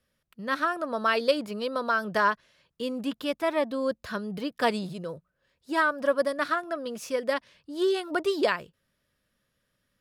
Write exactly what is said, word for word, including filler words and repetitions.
ꯅꯍꯥꯛꯅ ꯃꯃꯥꯏ ꯂꯩꯗ꯭ꯔꯤꯉꯩ ꯃꯃꯥꯡꯗ ꯏꯟꯗꯤꯀꯦꯇꯔ ꯑꯗꯨ ꯊꯝꯗ꯭ꯔꯤ ꯀꯔꯤꯒꯤꯅꯣ? ꯌꯥꯝꯗ꯭ꯔꯕꯗ ꯅꯍꯥꯛꯅ ꯃꯤꯡꯁꯦꯜꯗ ꯌꯦꯡꯕꯗꯤ ꯌꯥꯏ꯫